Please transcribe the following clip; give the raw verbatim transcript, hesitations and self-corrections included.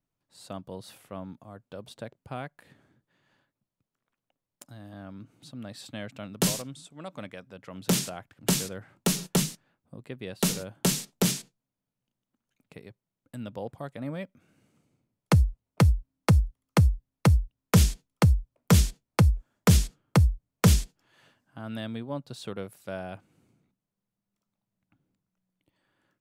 samples from our Dubstep pack. Um, some nice snares down at the bottom. So we're not going to get the drums exact. I'm sure they're. We'll give you a sort of get you in the ballpark anyway. And then we want to sort of uh,